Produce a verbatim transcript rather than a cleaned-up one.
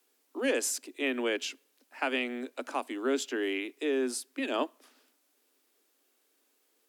risk in which having a coffee roastery is, you know,